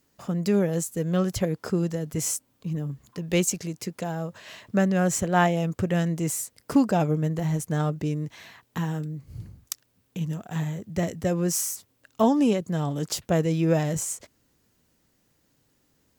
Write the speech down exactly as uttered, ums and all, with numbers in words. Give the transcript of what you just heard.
Honduras, the military coup that this, you know, that basically took out Manuel Zelaya and put on this coup government that has now been, um, you know, uh, that that was only acknowledged by the U S